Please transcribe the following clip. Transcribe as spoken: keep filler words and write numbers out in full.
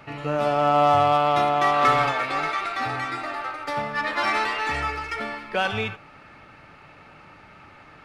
Kali